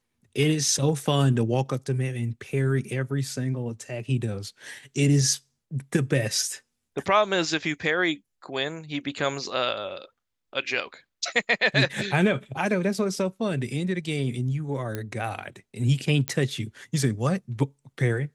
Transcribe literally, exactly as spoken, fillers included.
It is so fun to walk up to him and parry every single attack he does. It is the best. The problem is if you parry Gwyn, he becomes a a joke. Yeah, I know, I know. That's what's so fun. The end of the game, and you are a god, and he can't touch you. You say, "What?" B parry.